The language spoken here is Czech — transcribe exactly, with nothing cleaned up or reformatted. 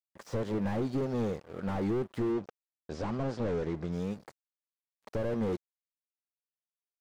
Dceři, najdi mi na YouTube Zamrzlej rybník, kterém je